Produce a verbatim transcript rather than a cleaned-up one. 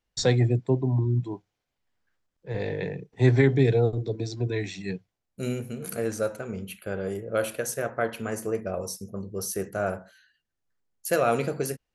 consegue ver todo mundo é, reverberando a mesma energia. Uhum, exatamente, cara. E eu acho que essa é a parte mais legal, assim, quando você tá, sei lá, a única coisa